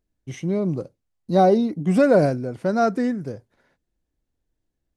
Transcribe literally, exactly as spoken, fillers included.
Düşünüyorum da. Ya iyi, güzel hayaller. Fena değil de.